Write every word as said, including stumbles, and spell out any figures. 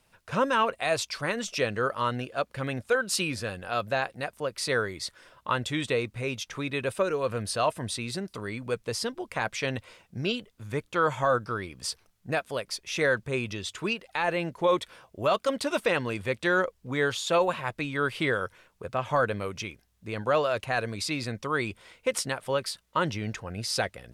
come out as transgender on the upcoming third season of that Netflix series. On Tuesday, Page tweeted a photo of himself from season three with the simple caption, "Meet Victor Hargreaves." Netflix shared Page's tweet, adding, quote, "Welcome to the family, Victor. We're so happy you're here," with a heart emoji. The Umbrella Academy Season three hits Netflix on June twenty-second.